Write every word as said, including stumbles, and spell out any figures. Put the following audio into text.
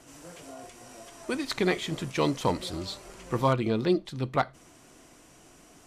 With its connection to John Thompson's, providing a link to the Black